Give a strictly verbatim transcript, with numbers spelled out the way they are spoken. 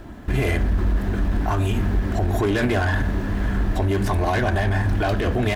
พี่เอกเอางี้ผมคุยเรื่องเดียวนะผมยืมสองร้อยก่อนได้ไหมแล้วเดี๋ยวพรุ่งนี้